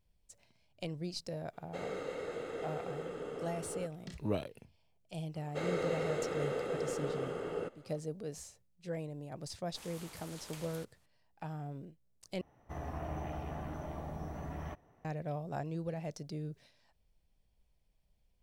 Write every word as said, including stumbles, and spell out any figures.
and reached a, a, a, a glass ceiling. Right. And I knew that I had to make a decision because it was draining me. I was frustrated coming to work. Um, and not at all. I knew what I had to do.